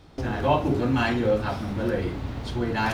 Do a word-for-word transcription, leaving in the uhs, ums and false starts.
ใช่เพราะว่าปลูกต้นไม้เยอะครับมันก็เลยช่วยได้